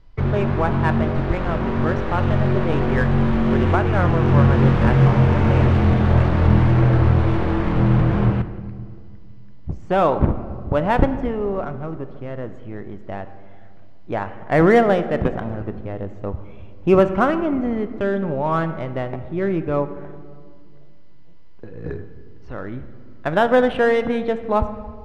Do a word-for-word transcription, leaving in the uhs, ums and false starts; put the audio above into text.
Replay of what happened to bring up the first caution of the day here for the body armor four hundred Admiral Mateo. So, what happened to Angel Gutierrez here is that, yeah, I realized that was Angel Gutierrez. So, he was coming into turn one, and then here you go. Uh, sorry. I'm not really sure if he just lost